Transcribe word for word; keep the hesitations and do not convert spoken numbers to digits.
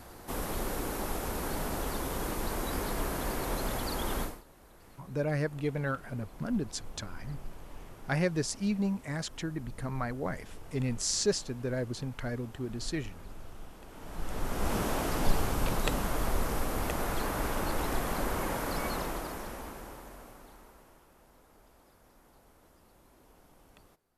That I have given her an abundance of time, I have this evening asked her to become my wife and insisted that I was entitled to a decision.